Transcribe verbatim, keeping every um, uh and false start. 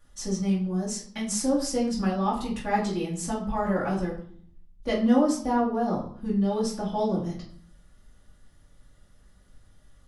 his name was, and so sings my lofty tragedy in some part or other, that knowest thou well, who knowest the whole of it.